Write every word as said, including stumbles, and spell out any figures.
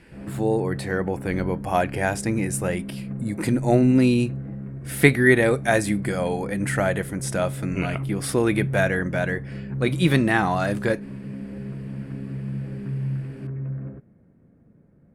or terrible thing about podcasting is like you can only figure it out as you go and try different stuff, and like you'll slowly get better and better. Like even now I've got